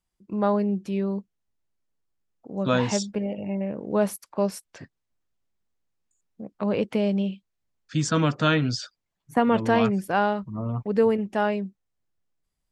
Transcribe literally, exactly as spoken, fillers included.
ماونت ديو، كويس. وبحب ويست كوست، وايه تاني؟ في سمر تايمز سمر لو عارف. تايمز، اه. اه. ودوين تايم.